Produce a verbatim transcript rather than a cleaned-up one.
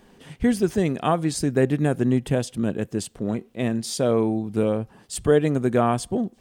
Here's the thing. Obviously, they didn't have the New Testament at this point, and so the spreading of the gospel